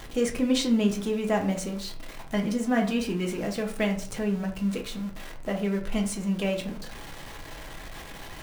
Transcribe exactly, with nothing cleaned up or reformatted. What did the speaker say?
He has commissioned me to give you that message, and it is my duty, Lizzie, as your friend, to tell you my conviction that he repents his engagement.